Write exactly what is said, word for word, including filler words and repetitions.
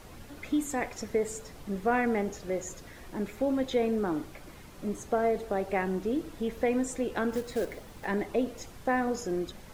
peace activist, environmentalist, and former Jain monk. Inspired by Gandhi, he famously undertook an eight thousand